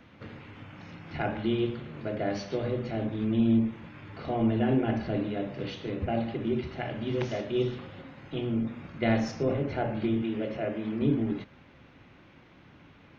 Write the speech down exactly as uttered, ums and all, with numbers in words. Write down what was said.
تبلیغ و دستگاه تبیینی کاملا مدخلیت داشته، بلکه به یک تعبیر دقیق این دستگاه تبلیغی و تبیینی بود